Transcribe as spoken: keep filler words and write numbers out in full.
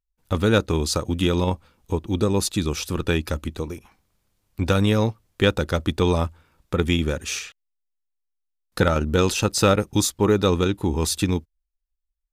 A veľa toho sa udialo od udalosti zo štvrtej kapitoly. Daniel, piata kapitola, prvý verš. Kráľ Belšacar usporiadal veľkú hostinu